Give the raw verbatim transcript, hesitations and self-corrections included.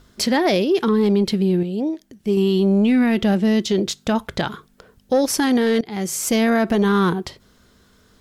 Today I am interviewing the neurodivergent doctor, also known as Sarah Bernard.